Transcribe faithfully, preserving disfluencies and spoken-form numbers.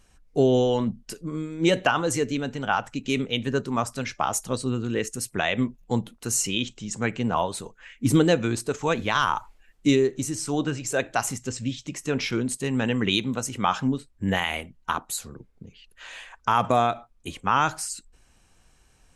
Und mir hat damals ja jemand den Rat gegeben, entweder du machst dann Spaß draus oder du lässt das bleiben. Und das sehe ich diesmal genauso. Ist man nervös davor? Ja. Ist es so, dass ich sage, das ist das Wichtigste und Schönste in meinem Leben, was ich machen muss? Nein, absolut nicht. Aber ich mach's.